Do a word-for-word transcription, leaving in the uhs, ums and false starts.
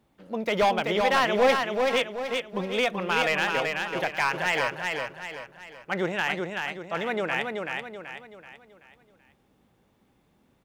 มึงจะยอมแบบนี้ไม่ได้นะเว้ยมึงเรียกมันมาเลยนะเดี๋ยวกูจัดการให้เลยมันอยู่ที่ไหนตอนนี้มันอยู่ไหน